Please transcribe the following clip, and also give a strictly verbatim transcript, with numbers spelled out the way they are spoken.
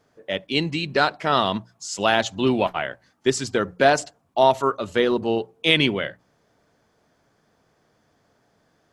at indeed.com slash Blue Wire. This is their best offer available anywhere.